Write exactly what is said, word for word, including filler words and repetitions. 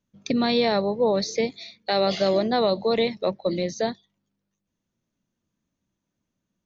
mitima yabo bose abagabo n abagore bakomeza